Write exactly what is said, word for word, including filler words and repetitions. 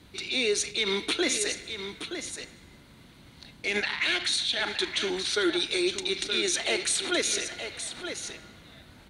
It is implicit. It is implicit. In Acts chapter two, thirty-eight, it is explicit. Explicit.